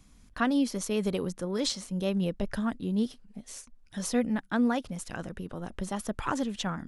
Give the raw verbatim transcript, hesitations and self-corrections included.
Connie used to say that it was delicious and gave me a piquant uniqueness, a certain unlikeness to other people that possessed a positive charm.